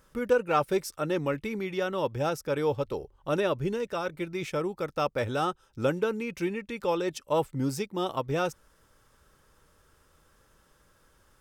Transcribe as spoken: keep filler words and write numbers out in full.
computer graphics અને મલ્ટિમીડિયાનો અભ્યાસ કર્યો હતો અને અભિનય કારકિર્દી શરૂ કરતા પહેલા લંડનની ટ્રિનિટી કોલેજ ઓફ મ્યુઝિકમાં અભ્યાસ